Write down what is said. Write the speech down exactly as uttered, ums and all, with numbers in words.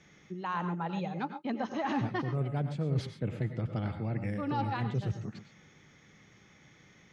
la anomalía, ¿no? Y entonces, unos ganchos perfectos para jugar, que unos ganchos. ganchos